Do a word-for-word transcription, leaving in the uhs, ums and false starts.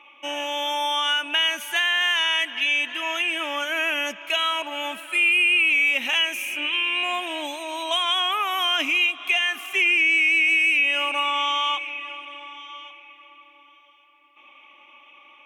ومساجد يذكر فيها اسم الله كثيرا